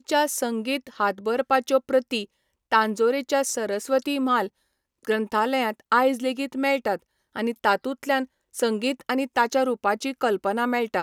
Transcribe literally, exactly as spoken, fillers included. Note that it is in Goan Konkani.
च्या संगीत हातबरपाच्यो प्रती तांजोरेच्या सरस्वती म्हाल ग्रंथालयांत आयज लेगीत मेळटात आनी तातूंतल्यान संगीत आनी ताच्या रुपाची कल्पना मेळटा.